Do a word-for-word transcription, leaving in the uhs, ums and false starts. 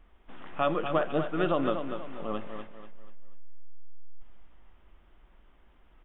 How much wetness there is on them.